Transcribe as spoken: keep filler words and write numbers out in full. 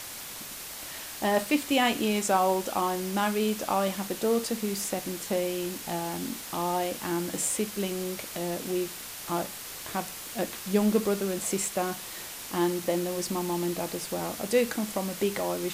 Uh, fifty-eight years old, I'm married, I have a daughter who's seventeen, um, I am a sibling uh, with, I have a younger brother and sister, and then there was my mum and dad as well. I do come from a big Irish